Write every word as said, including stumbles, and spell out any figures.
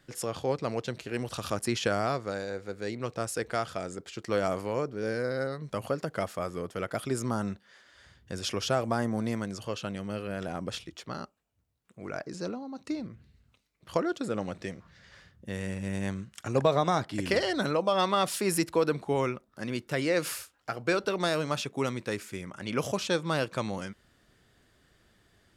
צרחות, למרות שהם מכירים אותך חצי שעה, ו- ו- ואם לא תעשה ככה, זה פשוט לא יעבוד, ואתה אוכל את הקפה הזאת, ולקח לי זמן, איזה שלושה, ארבעה אימונים, אני זוכר שאני אומר לאבא שלי, תשמע, אולי זה לא מתאים. יכול להיות שזה לא מתאים. אני לא ברמה, כאילו. כן, אני לא ברמה הפיזית קודם כל, אני מתעייף הרבה יותר מהר ממה שכולם מתעייפים, אני לא חושב מהר כמוהם.